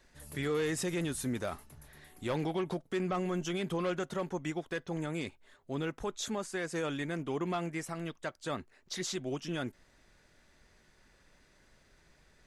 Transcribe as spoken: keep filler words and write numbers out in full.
비오에이 세계뉴스입니다. 영국을 국빈 방문 중인 도널드 트럼프 미국 대통령이 오늘 포츠머스에서 열리는 노르망디 상륙작전 칠십오 주년